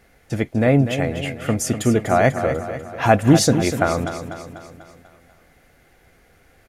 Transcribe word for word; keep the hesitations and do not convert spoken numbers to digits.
Scientific name change from Psittacula echo had recently found